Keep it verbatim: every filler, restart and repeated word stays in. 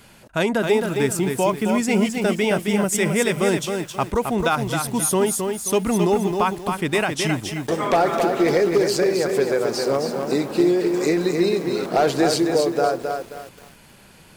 Ainda dentro desse enfoque, Luiz Henrique também afirma ser relevante aprofundar discussões sobre um novo pacto federativo. Um pacto que redesenhe a federação e que elimine as desigualdades.